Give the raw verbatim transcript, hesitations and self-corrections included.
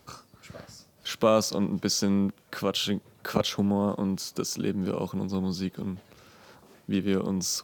Spaß. Spaß und ein bisschen Quatsch, Quatschhumor und das leben wir auch in unserer Musik und wie wir uns